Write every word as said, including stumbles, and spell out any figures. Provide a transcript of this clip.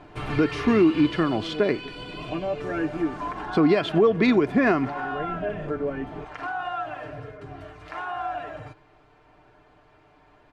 the true eternal state. Unauthorized use. So yes, we'll be with him. Or do I